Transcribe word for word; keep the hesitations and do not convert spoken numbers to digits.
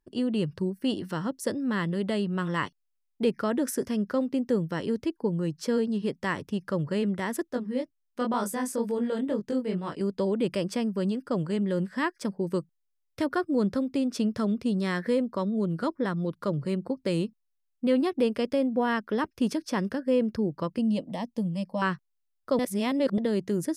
ưu điểm thú vị và hấp dẫn mà nơi đây mang lại. Để có được sự thành công tin tưởng và yêu thích của người chơi như hiện tại thì cổng game đã rất tâm huyết và bỏ ra số vốn lớn đầu tư về mọi yếu tố để cạnh tranh với những cổng game lớn khác trong khu vực. Theo các nguồn thông tin chính thống thì nhà game có nguồn gốc là một cổng game quốc tế. Nếu nhắc đến cái tên Boa Club thì chắc chắn các game thủ có kinh nghiệm đã từng nghe qua. Cổng Giannis đời từ rất